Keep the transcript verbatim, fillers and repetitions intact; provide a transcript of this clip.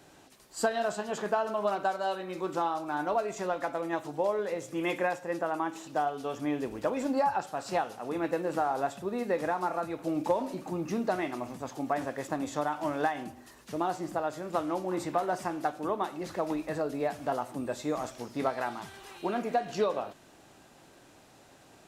Senyores, senyors, què tal? Molt bona tarda, benvinguts a una nova edició del Catalunya Futbol. És dimecres trenta de maig del dos mil divuit. Avui és un dia especial. Avui emetem des de l'estudi de grama radio punt com i conjuntament amb els nostres companys d'aquesta emissora online. Som a les instal·lacions del nou municipal de Santa Coloma i és que avui és el dia de la Fundació Esportiva Grama, una entitat jove